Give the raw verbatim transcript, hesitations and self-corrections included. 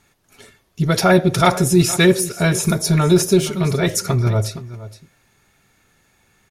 Die Partei betrachtet sich selbst als nationalistisch und rechtskonservativ.